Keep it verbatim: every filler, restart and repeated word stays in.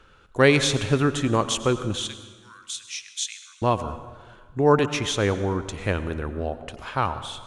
Grace had hitherto not spoken a single word since she had seen her lover, nor did she say a word to him in their walk to the house.